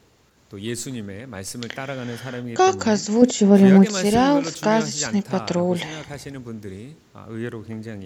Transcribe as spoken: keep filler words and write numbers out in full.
Как озвучивали материал «Сказочный патруль».